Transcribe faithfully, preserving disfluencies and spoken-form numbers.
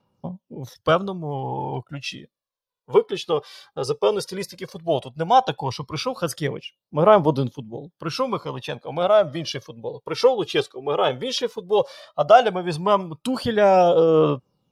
в певному ключі. Виключно за певної стилістики футболу. Тут нема такого, що прийшов Хацкевич, ми граємо в один футбол. Прийшов Михайличенко, ми граємо в інший футбол. Прийшов Луческо, ми граємо в інший футбол. А далі ми візьмемо Тухеля,